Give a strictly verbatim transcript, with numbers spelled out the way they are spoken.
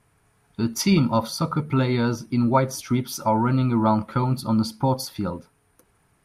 A team of soccer players in white strips are running around cones on a sports field.